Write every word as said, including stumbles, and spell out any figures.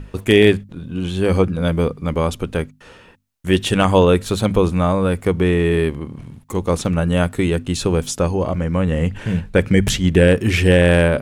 holky, že hodně, nebo, nebo aspoň tak většina holek, co jsem poznal, jakoby koukal jsem na nějaký, jaký jsou ve vztahu a mimo něj, hmm. tak mi přijde, že